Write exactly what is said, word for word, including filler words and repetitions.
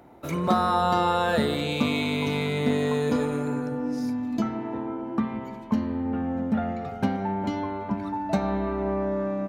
My ears.